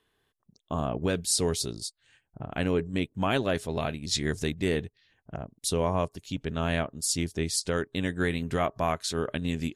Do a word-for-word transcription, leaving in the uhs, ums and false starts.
uh, web sources. Uh, I know it'd make my life a lot easier if they did. Uh, so I'll have to keep an eye out and see if they start integrating Dropbox or any of the